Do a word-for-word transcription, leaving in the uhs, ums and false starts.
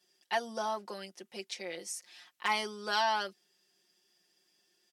I love going through pictures. I love